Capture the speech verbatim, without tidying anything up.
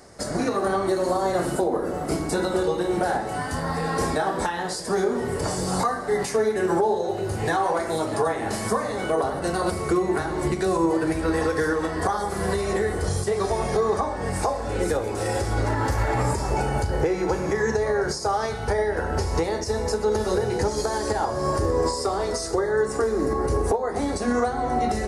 Wheel around in a line of four, to the middle and back. Now pass through, partner, trade, and roll. Now a right and left grand, grand, all right. And now let's go round you go to meet a little girl and promenade her. Take a walk, go home, home you go. Hey, when you're there, side pair, dance into the middle and you come back out. Side square through, four hands around you do.